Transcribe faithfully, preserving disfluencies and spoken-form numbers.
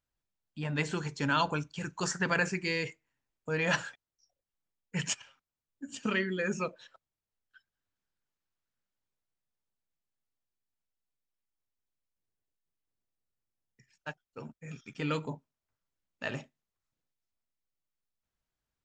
y andáis sugestionado, cualquier cosa te parece que podría... Es terrible eso. Exacto. Eh, Qué loco. Dale.